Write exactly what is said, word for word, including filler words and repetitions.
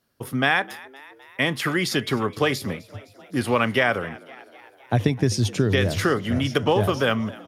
Matt and Teresa to replace me, is what I'm gathering. I think this is true. That's yes. true. You yes. need the both yes. of them